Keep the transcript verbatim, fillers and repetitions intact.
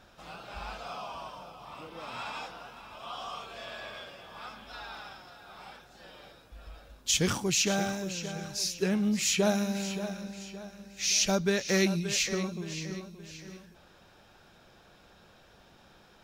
چه خوش است امشب شب عیش